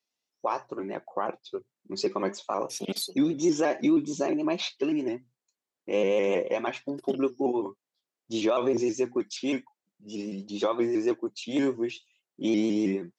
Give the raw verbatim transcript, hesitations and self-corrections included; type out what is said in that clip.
quatro, né? Quatro, não sei como é que se fala. Sim, sim. E, o desi- e o design é mais clean, né? É, é mais para um público de jovens executivos, de, de jovens executivos e